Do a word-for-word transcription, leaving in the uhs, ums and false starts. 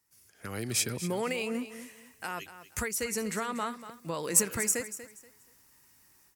How are you, Michelle? Morning. Uh, pre-season drama. Well, is it a pre-season?